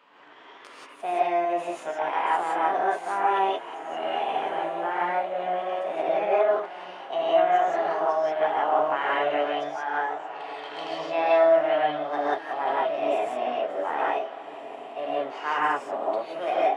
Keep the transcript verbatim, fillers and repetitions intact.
So this is what our outside looks like. And when you binder it in the middle, and also the hole where the old binder ring was. And now the ring will look like this, and it was like impossible to fit.